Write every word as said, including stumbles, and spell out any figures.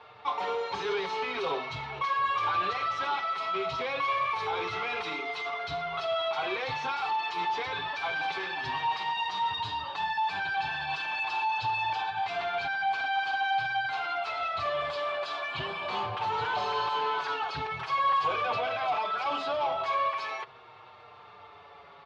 de vestido. Alexa Michelle Arismendi. Alexa Michelle Arismendi. Fuerte, fuerte aplauso.